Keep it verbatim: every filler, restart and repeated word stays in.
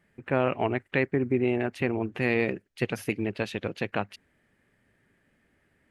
এখানকার অনেক টাইপের বিরিয়ানি আছে, এর মধ্যে যেটা সিগনেচার সেটা হচ্ছে কাচ্চি।